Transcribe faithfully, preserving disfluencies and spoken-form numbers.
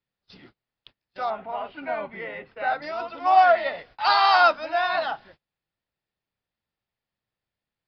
John Paul Shinobi, Samuel Tamori. Ah, banana!